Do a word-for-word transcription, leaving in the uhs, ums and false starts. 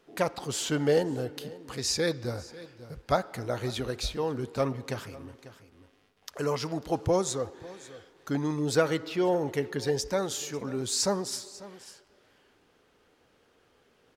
quatre semaines qui précèdent Pâques, la résurrection, le temps du carême. Alors je vous propose que nous nous arrêtions quelques instants sur le sens